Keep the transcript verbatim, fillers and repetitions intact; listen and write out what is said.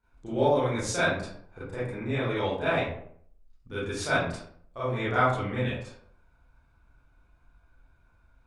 The wallowing ascent had taken nearly all day, the descent only about a minute.